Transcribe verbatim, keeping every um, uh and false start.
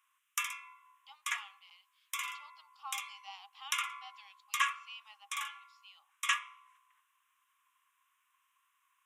Dumbfounded, she told them calmly that a pound of feathers weighed the same as a pound of steel.